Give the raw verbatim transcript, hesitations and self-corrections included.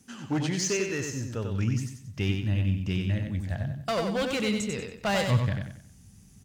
Would you say this is the least date nighty date night we've had? Oh, we'll get into it, but okay.